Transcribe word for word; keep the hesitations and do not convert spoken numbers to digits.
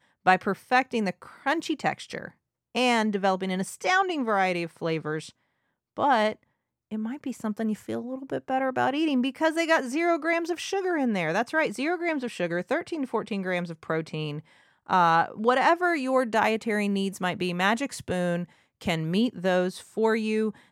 by perfecting the crunchy texture and developing an astounding variety of flavors. But it might be something you feel a little bit better about eating because they got zero grams of sugar in there. That's right, zero grams of sugar, thirteen to fourteen grams of protein. Uh, whatever your dietary needs might be, Magic Spoon can meet those for you.